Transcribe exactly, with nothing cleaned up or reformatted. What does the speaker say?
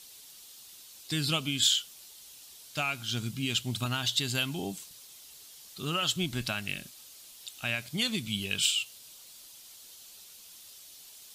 ty zrobisz tak, że wybijesz mu dwanaście zębów, to zadasz mi pytanie, a jak nie wybijesz,